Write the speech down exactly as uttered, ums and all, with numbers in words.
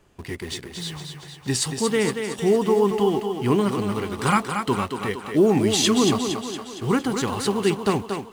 経験してるんですよ。でそこで報道と世の中の流れがガラッとがあって、オウム一色になって、俺たちはあそこで行ったの